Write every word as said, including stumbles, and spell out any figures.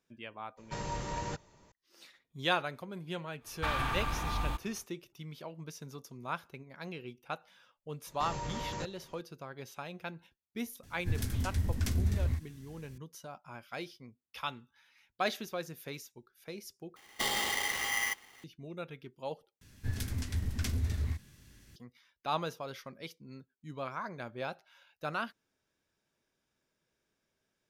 die Erwartungen. Ja, dann kommen wir mal zur nächsten Statistik, die mich auch ein bisschen so zum Nachdenken angeregt hat. Und zwar, wie schnell es heutzutage sein kann, bis eine Plattform hundert Millionen Nutzer erreichen kann. Beispielsweise Facebook. Facebook hat Monate gebraucht. Damals war das schon echt ein überragender Wert. Danach